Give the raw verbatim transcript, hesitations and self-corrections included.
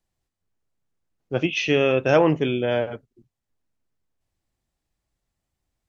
مفيش آه، تهاون في ال...